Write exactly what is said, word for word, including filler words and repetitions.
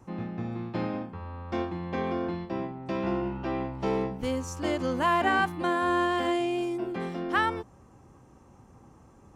This little light of mine